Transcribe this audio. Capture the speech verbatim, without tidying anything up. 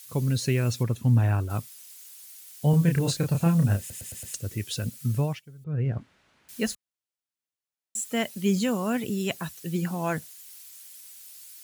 kommunicera, svårt att få med alla. Om vi då ska ta fram de här första tipsen, var ska vi börja? Det vi gör är att vi har